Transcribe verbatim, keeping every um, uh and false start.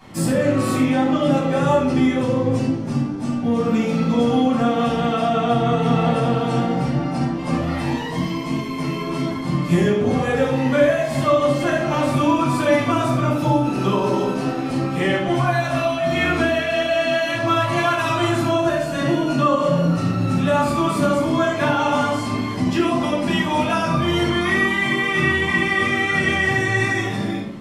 Esencia no la cambio por ninguna. Que puede un beso ser más dulce y más profundo. Que puedo irme mañana mismo de este mundo. Las cosas buenas yo contigo las viví.